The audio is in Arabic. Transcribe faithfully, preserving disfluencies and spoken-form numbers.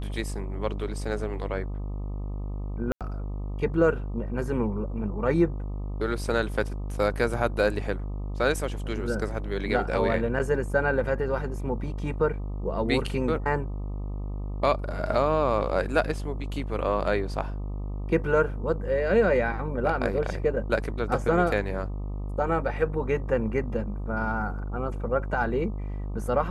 جيسون برضو لسه نازل من قريب. لا كيبلر نازل من من قريب. بيقولوا السنه اللي فاتت كذا حد قال لي حلو، بس انا لسه ما شفتوش، بس كذا حد بيقول لي جامد قوي. هو اللي يعني. نزل السنه اللي فاتت واحد اسمه بي كيبر و بي وركينج كيبر مان. اه اه لا اسمه بي كيبر. اه ايوه صح. كيبلر ود... ايوه يا عم، لا ما ايوه تقولش ايوه كده. لا كيبلر ده اصل فيلم انا تاني. اه اصل انا بحبه جدا جدا، فانا اتفرجت عليه بصراحه.